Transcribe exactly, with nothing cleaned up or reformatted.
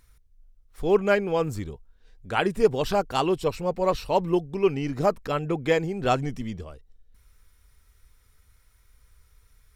Four nine one zero. গাড়িতে বসা কালো চশমা পরা সব লোকগুলো নির্ঘাৎ কাণ্ডজ্ঞানহীন রাজনীতিবিদ হয়।